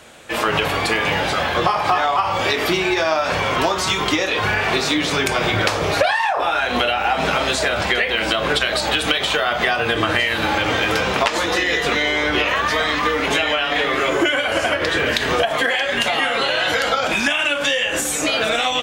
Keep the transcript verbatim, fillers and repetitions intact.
For a different tuning or something. Now, if he, uh, once you get it, is usually when he goes. Fine, but I, I'm, I'm just going to have to go up there and double check. So just make sure I've got it in my hand and then... And then I'll wait till you get to me. Yeah, that way I'll do it real quick. After having to do none of this! And then I'll